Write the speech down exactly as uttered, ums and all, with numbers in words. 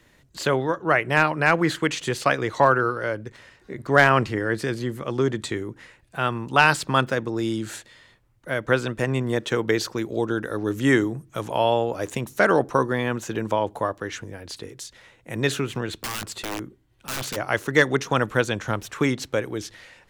So right now, now we switch to slightly harder uh, ground here, as, as you've alluded to. Um, last month, I believe, uh, President Peña Nieto basically ordered a review of all, I think, federal programs that involve cooperation with the United States. And this was in response to, honestly, I forget which one of President Trump's tweets, but it was